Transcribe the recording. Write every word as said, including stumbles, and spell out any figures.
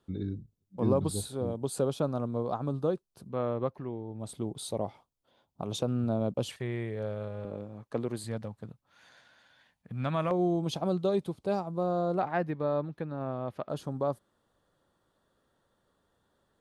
ايه إيه والله بص بالظبط؟ بص يا باشا، انا لما بعمل دايت ب- باكله مسلوق الصراحه، علشان ما يبقاش فيه آه، كالوريز زياده وكده. انما لو مش عامل دايت وبتاع ب... لا عادي بقى، ممكن افقشهم بقى